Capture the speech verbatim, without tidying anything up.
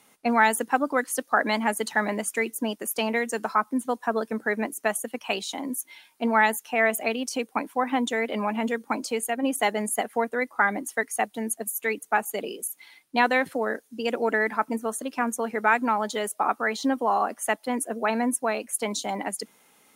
And whereas the Public Works Department has determined the streets meet the standards of the Hopkinsville Public Improvement Specifications, and whereas K R S eighty-two point four hundred and one hundred point two seventy-seven set forth the requirements for acceptance of streets by cities. Now therefore be it ordered, Hopkinsville City Council hereby acknowledges, by operation of law, acceptance of Wayman's Way extension as